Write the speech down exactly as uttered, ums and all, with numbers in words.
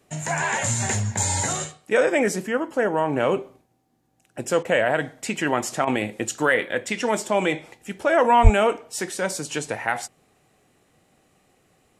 The other thing is, if you ever play a wrong note, it's okay. I had a teacher once tell me, it's great. A teacher once told me, if you play a wrong note, success is just a half.